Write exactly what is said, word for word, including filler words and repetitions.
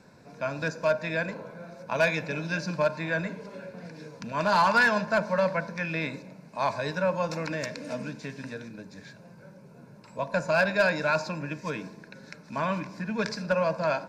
Congress party కానీ అలాగే Telugu Desam party కానీ మన ఆదాయం అంతా కూడా పట్టుకెళ్ళి ఆ హైదరాబాద్లోనే అభివృద్ధి చేయడం జరిగింది అధ్యక్ష. ఒక్కసారిగా ఈ రాష్ట్రం విడిపోయి మనం తిరిగి వచ్చిన తర్వాత